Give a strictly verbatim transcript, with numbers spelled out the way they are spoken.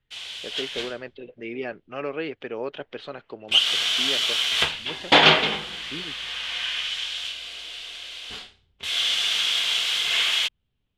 ¿cachai? Seguramente donde vivían, no los reyes, pero otras personas como más conocidas, entonces, muchas. Sí.